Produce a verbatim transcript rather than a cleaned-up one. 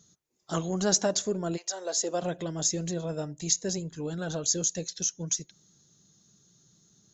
Alguns estats formalitzen les seves reclamacions irredemptistes incloent-les als seus textos constitucionals.